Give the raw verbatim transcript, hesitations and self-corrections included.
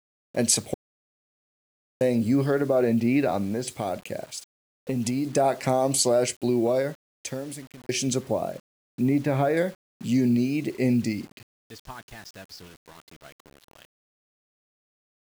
and support saying you heard about Indeed on this podcast. Indeed.com slash Blue Wire. Terms and conditions apply. Need to hire? You need Indeed. This podcast episode is brought to you by Coors Light.